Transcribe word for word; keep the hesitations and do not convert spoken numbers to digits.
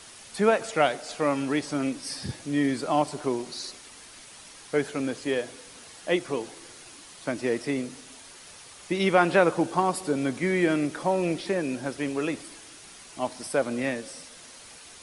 Two extracts from recent news articles, both from this year. April twenty eighteen. The evangelical pastor Nguyen Kong Chin has been released after seven years.